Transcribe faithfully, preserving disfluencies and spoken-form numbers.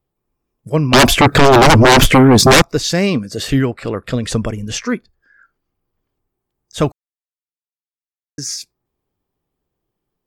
One mobster killing another mobster is not the same as a serial killer killing somebody in the street. So,